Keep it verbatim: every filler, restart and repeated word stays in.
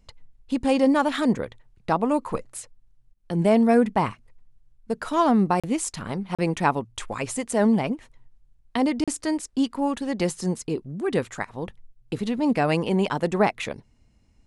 He played another hundred, double or quits, and then rode back, the column by this time having travelled twice its own length, and a distance equal to the distance it would have travelled if it had been going in the other direction.